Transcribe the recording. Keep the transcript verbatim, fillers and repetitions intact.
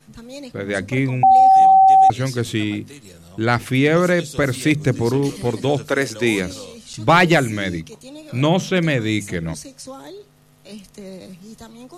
También es desde aquí una situación que si la fiebre persiste por, un, por dos, tres días, vaya al médico, no se medique, no. Este, y también con